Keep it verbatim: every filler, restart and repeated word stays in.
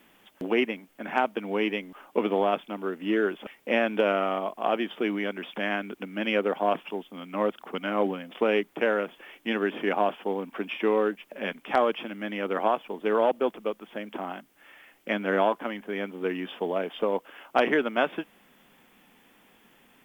waiting and have been waiting over the last number of years. And uh, obviously we understand that many other hospitals in the north, Quesnel, Williams-Lake, Terrace, University Hospital in Prince George, and Cowichan and many other hospitals, they were all built about the same time. And they're all coming to the end of their useful life. So I hear the message.